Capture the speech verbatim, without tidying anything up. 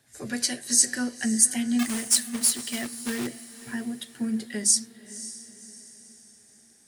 For better physical understanding, let's first recap where the pivot point is.